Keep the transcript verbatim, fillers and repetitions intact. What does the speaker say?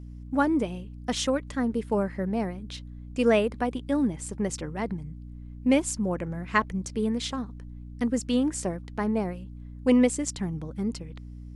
One day, a short time before her marriage, delayed by the illness of Mister Redmond, Miss Mortimer happened to be in the shop, and was being served by Mary when Missus Turnbull entered.